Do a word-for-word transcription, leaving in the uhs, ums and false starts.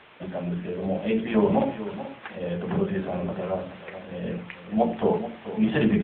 なんですけれども、エイチビーオー の、えー、とプロデューサーの方が、えー、もっと見せるべき